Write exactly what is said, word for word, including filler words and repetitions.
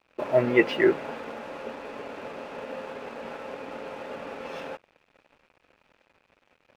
on YouTube.